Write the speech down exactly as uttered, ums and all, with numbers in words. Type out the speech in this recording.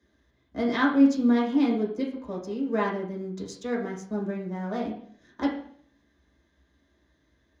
And outreaching my hand with difficulty, rather than disturb my slumbering valet, I